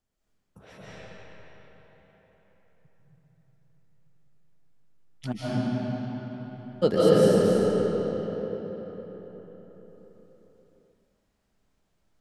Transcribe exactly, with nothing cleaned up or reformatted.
はい。そうです、そうです。